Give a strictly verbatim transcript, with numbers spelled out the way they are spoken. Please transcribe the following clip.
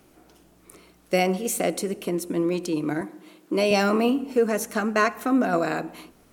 Then he said to the kinsman redeemer, Naomi, who has come back from Moab,